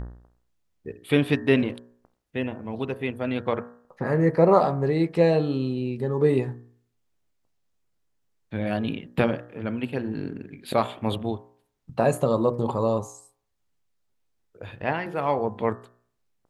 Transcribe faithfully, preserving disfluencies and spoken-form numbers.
فين في الدنيا؟ فين موجودة؟ فين في أنهي قارة؟ في أنهي قارة؟ أمريكا الجنوبية. يعني تم... الأمريكا ال... صح مظبوط. أنت عايز تغلطني وخلاص. يعني عايز أعوض برضه.